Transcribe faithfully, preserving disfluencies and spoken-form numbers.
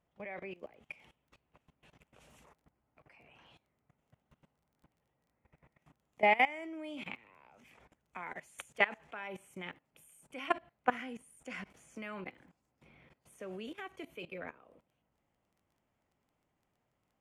Whatever you like. Okay. Then we have our step-by-step, step-by-step snowman. So we have to figure out